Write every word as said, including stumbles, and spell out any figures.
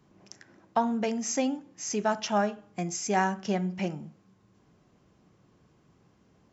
Ong Beng Seng Siva Choy and Seah Kian Peng